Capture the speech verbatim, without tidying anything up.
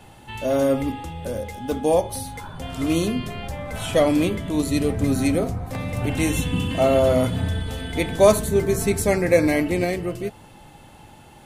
um, uh, the box Mi Xiaomi two zero two zero. It is uh, it costs rupees six hundred ninety-nine rupees.